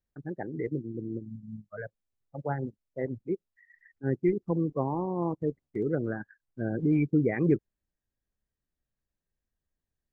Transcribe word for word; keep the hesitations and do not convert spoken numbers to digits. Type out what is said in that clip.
thăm thắng cảnh để mình mình mình gọi là tham quan xem biết, à, chứ không có theo kiểu rằng là uh, đi thư giãn giật